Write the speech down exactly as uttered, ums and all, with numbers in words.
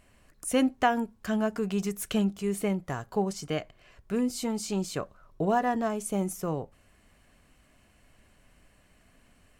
先端科学技術研究センター講師で文春新書終わらない戦争。